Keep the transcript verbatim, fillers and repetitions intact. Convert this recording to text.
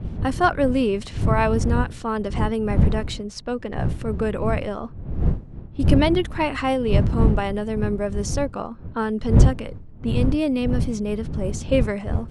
I felt relieved, for I was not fond of having my productions spoken of, for good or ill. He commended quite highly a poem by another member of the circle, on Pentucket, the Indian name of his native place, Haverhill,